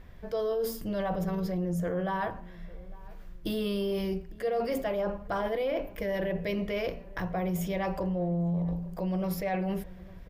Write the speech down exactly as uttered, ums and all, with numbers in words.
Todos nos la pasamos en el celular y creo que estaría padre que de repente apareciera como, como no sé, algún